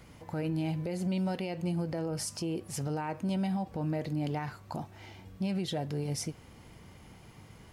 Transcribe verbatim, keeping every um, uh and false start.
Pokojne, bez mimoriadnych udalostí, zvládneme ho pomerne ľahko. Nevyžaduje si